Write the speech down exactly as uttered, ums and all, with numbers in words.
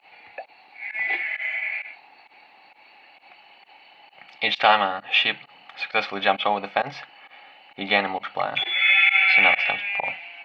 Each time a sheep successfully jumps over the fence, you gain a multiplier. So now it's times four.